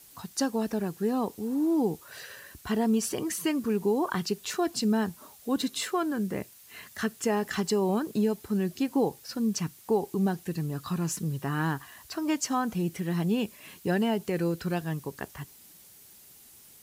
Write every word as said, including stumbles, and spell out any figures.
걷자고 하더라고요. 오, 바람이 쌩쌩 불고 아직 추웠지만 어제 추웠는데 각자 가져온 이어폰을 끼고 손잡고 음악 들으며 걸었습니다. 청계천 데이트를 하니 연애할 때로 돌아간 것 같았